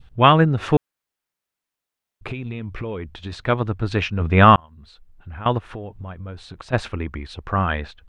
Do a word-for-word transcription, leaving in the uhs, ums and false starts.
while in the fort, keenly employed to discover the position of the arms and how the fort might most successfully be surprised.